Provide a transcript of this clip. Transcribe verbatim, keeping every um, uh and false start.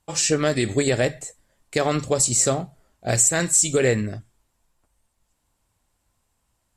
Chemin des Bruyérettes, quarante-trois, six cents à Sainte-Sigolène